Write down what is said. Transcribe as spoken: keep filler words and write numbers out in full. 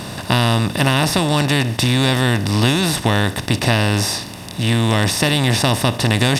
Um, and I also wondered, do you ever lose work because you are setting yourself up to negotiate